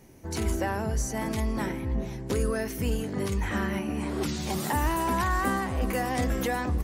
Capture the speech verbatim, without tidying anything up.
two thousand nine, we were feeling high, and I got drunk.